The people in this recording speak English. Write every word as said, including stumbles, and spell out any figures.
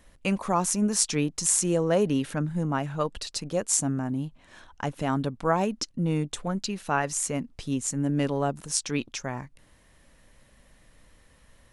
In crossing the street to see a lady from whom I hoped to get some money, I found a bright, new twenty-five cent piece in the middle of the street track.